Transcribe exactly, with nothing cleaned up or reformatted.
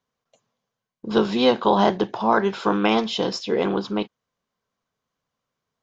The vehicle had departed from Manchester and was making